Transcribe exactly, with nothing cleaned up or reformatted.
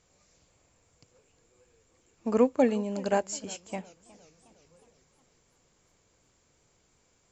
группа ленинград сиськи